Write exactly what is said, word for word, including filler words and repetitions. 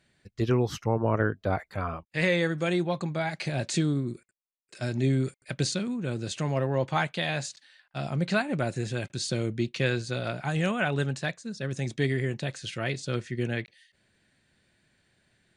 digital stormwater dot com. Hey, everybody. Welcome back uh, to a new episode of the Stormwater World podcast. Uh, I'm excited about this episode because, uh, I, you know what? I live in Texas. Everything's bigger here in Texas, right? So if you're going to